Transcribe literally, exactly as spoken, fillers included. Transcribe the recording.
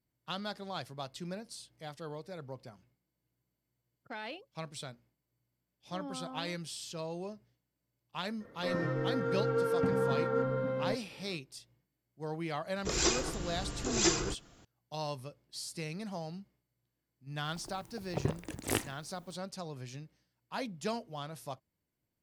I'm not going to lie. For about two minutes after I wrote that, I broke down. Crying? one hundred percent. one hundred percent. Aww. I am so... I'm I'm I'm built to fucking fight. I hate where we are. And I'm sure it's the last two years of staying at home, nonstop division, nonstop what's on television. I don't want to fuck